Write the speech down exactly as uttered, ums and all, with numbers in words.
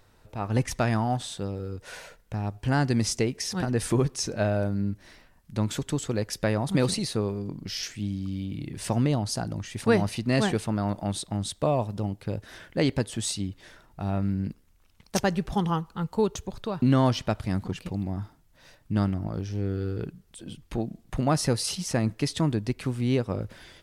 par l'expérience, euh, par plein de mistakes, ouais. plein de fautes. Euh, donc, surtout sur l'expérience. Okay. Mais aussi, sur, je suis formé en ça. Donc, je suis formé ouais. en fitness, ouais. je suis formé en, en, en sport. Donc, euh, là, il n'y a pas de souci. Euh, Tu n'as pas dû prendre un, un coach pour toi? Non, je n'ai pas pris un coach okay. pour moi. Non, non. Je, pour, pour moi, c'est aussi c'est une question de découvrir euh,